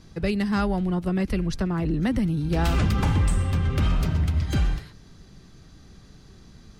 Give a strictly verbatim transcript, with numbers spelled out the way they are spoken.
بينها ومنظمات المجتمع المدني.